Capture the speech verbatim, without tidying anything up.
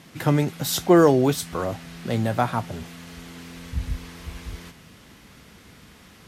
Becoming a squirrel whisperer may never happen.